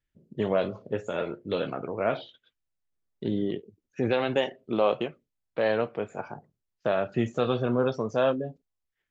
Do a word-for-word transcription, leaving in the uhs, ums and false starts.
Igual está lo de madrugar y sinceramente lo odio, pero pues ajá. O sea, sí trato de ser muy responsable,